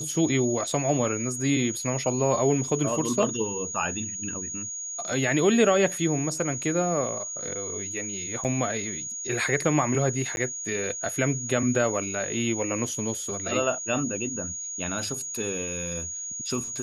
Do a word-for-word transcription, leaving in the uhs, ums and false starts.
دسوقي وعصام عمر، الناس دي بسم الله ما شاء الله اول ما خدوا اه دول الفرصه. برضو صاعدين حلوين قوي. مم. يعني قول لي رايك فيهم مثلا كده. آه، يعني هم الحاجات اللي هم عملوها دي حاجات آه، افلام جامده ولا ايه، ولا نص نص ولا لا لا ايه؟ لا، جامده جدا. يعني انا شفت شفت